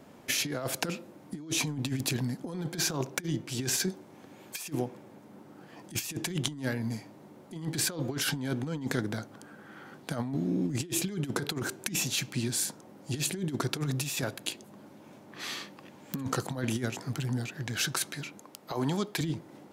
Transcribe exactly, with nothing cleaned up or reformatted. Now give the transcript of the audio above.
автор и очень удивительный. Он написал три пьесы всего. И все три гениальные. И не писал больше ни одной никогда. Там есть люди, у которых тысячи пьес. Есть люди, у которых десятки. Ну, как Мольер, например, или Шекспир. А у него три.